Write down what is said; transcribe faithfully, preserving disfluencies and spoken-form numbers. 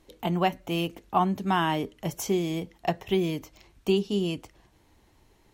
enwedig ond mae y tŷ y pryd di hyd